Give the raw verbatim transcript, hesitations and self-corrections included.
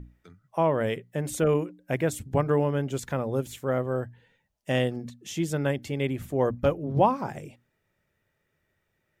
All right. And so I guess Wonder Woman just kind of lives forever, and she's in nineteen eighty-four. But why?